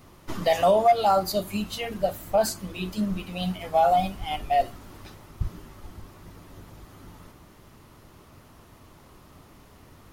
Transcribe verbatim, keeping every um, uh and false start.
The novel also featured the first meeting between Evaline and Mel.